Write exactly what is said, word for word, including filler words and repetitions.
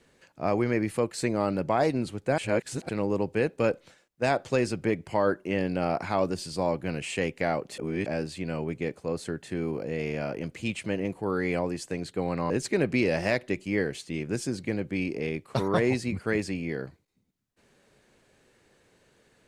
Uh, we may be focusing on the Bidens with that in a little bit, but that plays a big part in uh, how this is all going to shake out as, you know, we get closer to a uh, impeachment inquiry, all these things going on. It's going to be a hectic year, Steve. This is going to be a crazy, crazy year.